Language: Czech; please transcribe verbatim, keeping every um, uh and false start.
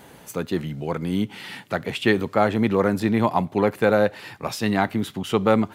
v podstatě výborný, tak ještě dokáže mít Lorenziniho ampule, které vlastně nějakým způsobem